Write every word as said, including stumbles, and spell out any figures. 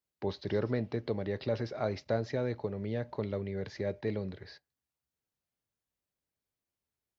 Posteriormente tomaría clases a distancia de economía con la Universidad de Londres.